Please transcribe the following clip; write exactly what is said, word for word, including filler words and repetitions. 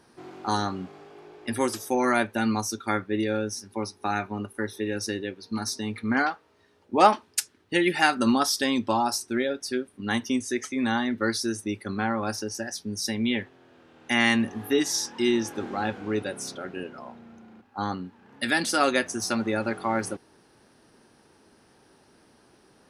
Um, in Forza four, I've done muscle car videos. In Forza five, one of the first videos I did was Mustang Camaro. Well, here you have the Mustang Boss three oh two from nineteen sixty-nine versus the Camaro S S S from the same year. And this is the rivalry that started it all. Um, eventually I'll get to some of the other cars that